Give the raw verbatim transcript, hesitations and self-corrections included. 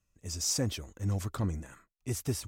is essential in overcoming them. It's this